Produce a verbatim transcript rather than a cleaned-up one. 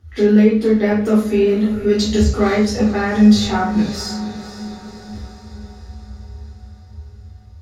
relate the depth of fade, which describes apparent sharpness.